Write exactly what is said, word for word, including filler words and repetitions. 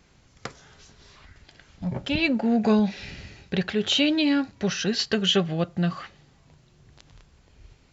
Окей, Google. Приключения пушистых животных.